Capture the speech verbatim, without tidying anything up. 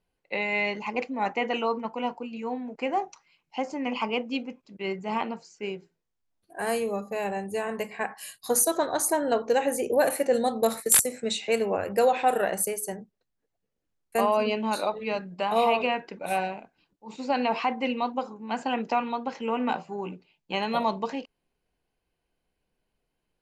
آآ الحاجات المعتادة اللي هو بناكلها كل يوم وكده، باحس إن الحاجات دي بت بتزهقنا في الصيف. أيوه فعلًا، دي عندِك حق، خاصةً أصلًا لو تلاحظي وقفة المطبخ في الصيف مش حلوة، الجو حَر أساسًا. فأنتِ آه، يا نهار مش أبيض! ده آه. حاجة بتبقى وخصوصًا لو حد المطبخ مثلًا بتاعه المطبخ اللي هو المقفول، يعني أنا مطبخي